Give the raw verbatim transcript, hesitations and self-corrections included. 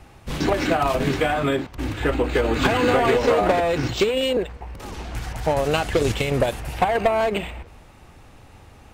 Switch now, he's gotten a triple kill. I don't know honestly, but Gene, well not really Gene, but Firebug